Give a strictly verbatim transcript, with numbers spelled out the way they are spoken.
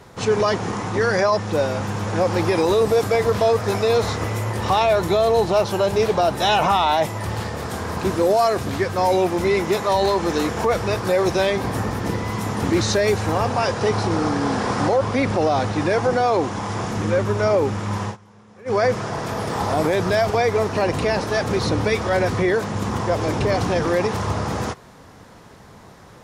Sure like your help to help me get a little bit bigger boat than this. Higher gunnels, that's what I need, about that high. Keep the water from getting all over me and getting all over the equipment and everything. Be safe. And I might take some more people out. You never know. You never know. Anyway, I'm heading that way. Going to try to cast net me some bait right up here. Got my cast net ready.